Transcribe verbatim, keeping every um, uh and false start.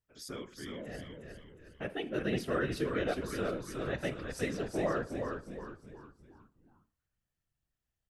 episode for you. I think that these were two good episodes. I think season four